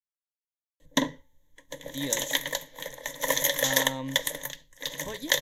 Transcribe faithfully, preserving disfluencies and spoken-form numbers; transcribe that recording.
ideas. Um, but yeah.